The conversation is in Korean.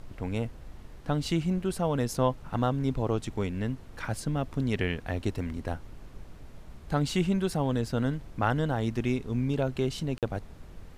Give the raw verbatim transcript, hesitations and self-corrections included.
통해 당시 힌두 사원에서 암 암리 벌어지고 있는 가슴 아픈 일을 알게 됩니다. 당시 힌두 사원에서는 많은 아이들이 은밀하게 신에게 받